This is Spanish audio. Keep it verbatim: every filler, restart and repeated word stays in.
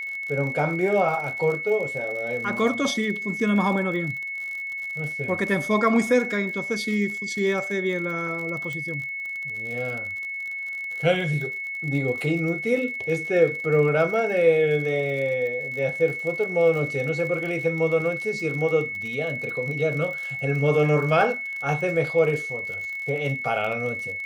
Pero en cambio, a, a corto, o sea... A, a corto sí funciona más o menos bien. No sé. Porque te enfoca muy cerca y entonces sí, sí hace bien la, la exposición. Ya. Yeah. Claro, digo, digo, qué inútil este programa de, de, de hacer fotos modo noche. No sé por qué le dicen modo noche si el modo día, entre comillas, ¿no? El modo normal hace mejores fotos que en, para la noche.